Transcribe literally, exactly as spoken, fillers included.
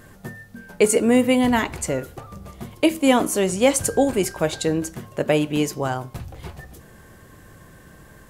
Is it moving and active? If the answer is yes to all these questions, the baby is well.